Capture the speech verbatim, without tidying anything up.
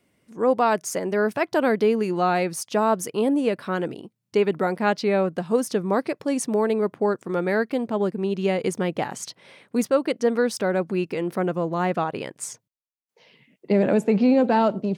robots and their effect on our daily lives, jobs, and the economy. David Brancaccio, the host of Marketplace Morning Report from American Public Media, is my guest. We spoke at Denver Startup Week in front of a live audience. David, I was thinking about the